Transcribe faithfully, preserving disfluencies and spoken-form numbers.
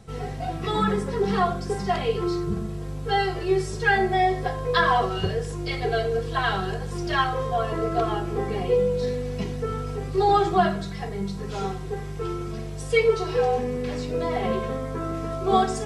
Maud is compelled to state, though you stand there for hours in among the flowers down by the garden gate, Maud won't come into the garden. Sing to her as you may. Maud